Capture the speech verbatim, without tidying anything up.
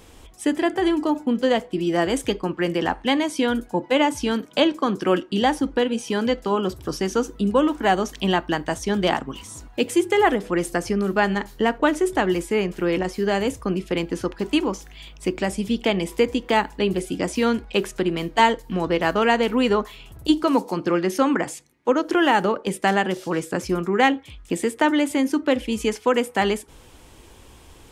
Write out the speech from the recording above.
Se trata de un conjunto de actividades que comprende la planeación, operación, el control y la supervisión de todos los procesos involucrados en la plantación de árboles. Existe la reforestación urbana, la cual se establece dentro de las ciudades con diferentes objetivos. Se clasifica en estética, de investigación, experimental, moderadora de ruido y como control de sombras. Por otro lado está la reforestación rural, que se establece en superficies forestales